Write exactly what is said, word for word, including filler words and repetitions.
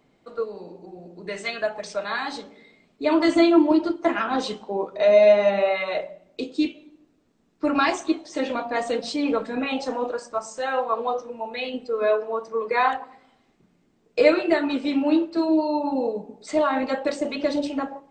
do o, o desenho da personagem, e é um desenho muito trágico, é, e que, por mais que seja uma peça antiga, obviamente, é uma outra situação, é um outro momento, é um outro lugar, eu ainda me vi muito, sei lá, eu ainda percebi que a gente ainda